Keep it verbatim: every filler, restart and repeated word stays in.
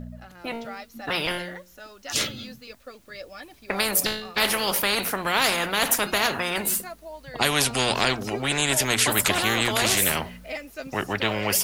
uh, drive set up there. So definitely use the appropriate one if you want. It means no gradual fade from Brian. That's what that means. I was well. I we needed to make sure we could hear you because you know we're we're dealing with